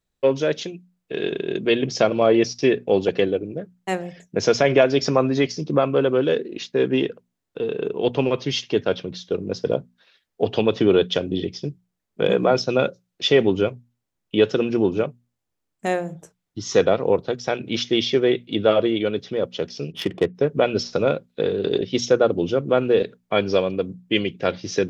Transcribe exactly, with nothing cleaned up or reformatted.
olacağı için e, belli bir sermayesi olacak ellerinde. Evet. Mesela sen geleceksin, bana diyeceksin ki ben böyle böyle işte bir e, otomotiv şirketi açmak istiyorum mesela. Otomotiv üreteceğim diyeceksin. Hı Ve ben hı. sana şey bulacağım, yatırımcı bulacağım. Evet. Hissedar, ortak. Sen işleyişi ve idari yönetimi yapacaksın şirkette. Ben de sana e, hissedar bulacağım. Ben de aynı zamanda bir miktar hisse